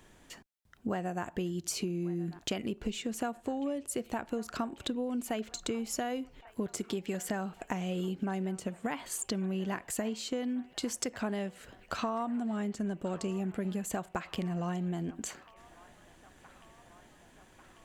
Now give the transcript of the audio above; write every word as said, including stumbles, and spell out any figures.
whether that be to gently push yourself forwards if that feels comfortable and safe to do so, or to give yourself a moment of rest and relaxation, just to kind of calm the mind and the body and bring yourself back in alignment.